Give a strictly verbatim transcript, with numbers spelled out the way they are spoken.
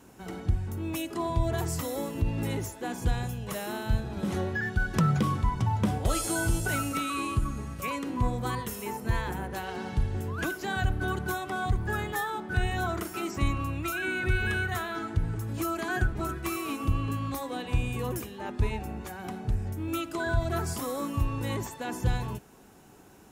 Mi corazón está sangrando. Hoy comprendí que no vales nada. Luchar por tu amor fue lo peor que hice en mi vida. Llorar por ti no valió la pena. Mi corazón está sangrando.